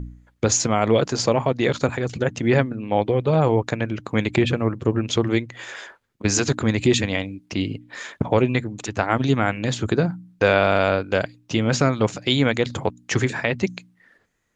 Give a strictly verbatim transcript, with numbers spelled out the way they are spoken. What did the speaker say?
بس مع الوقت الصراحة دي أكتر حاجة طلعت بيها من الموضوع ده، هو كان الكوميونيكيشن والبروبلم سولفينج. بالذات الكوميونيكيشن، يعني انت حوار انك بتتعاملي مع الناس وكده، ده ده انت مثلا لو في اي مجال تحط تشوفيه في حياتك،